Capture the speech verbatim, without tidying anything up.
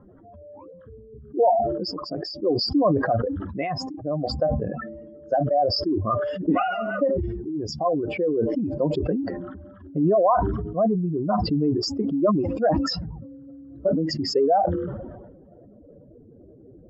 Whoa, this looks like spilled stew on the carpet. Nasty. I almost stepped in it. Is that bad a stew, huh? You just follow the trail of the thief, don't you think? And you know what? Why didn't mean the nuts who made the sticky, yummy threat? What makes me say that?